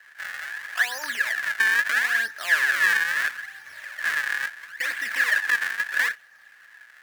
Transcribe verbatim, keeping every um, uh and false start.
Oh yeah. Oh yeah. Basically,